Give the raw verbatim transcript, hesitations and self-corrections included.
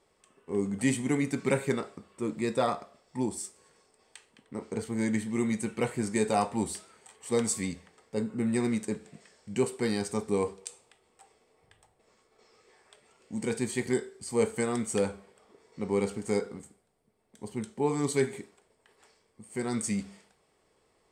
když budu mít ty prachy na to G T A plus, no, respektive když budu mít ty prachy z G T A plus členství, tak by měli mít i dost peněz na to utratit všechny svoje finance, nebo respektive aspoň polovinu svých financí